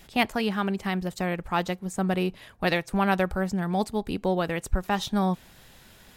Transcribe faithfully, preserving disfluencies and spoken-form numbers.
Can't tell you how many times I've started a project with somebody, whether it's one other person or multiple people, whether it's professional.